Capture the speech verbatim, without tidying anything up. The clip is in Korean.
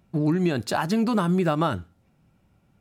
울면 짜증도 납니다만